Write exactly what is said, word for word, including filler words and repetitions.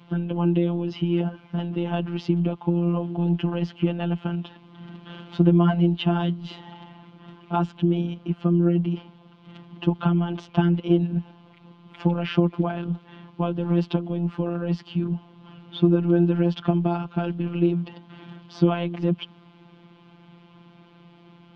And one day I was here, and they had received a call of going to rescue an elephant. So the man in charge asked me if I'm ready to come and stand in for a short while while the rest are going for a rescue, so that when the rest come back, I'll be relieved. So I accept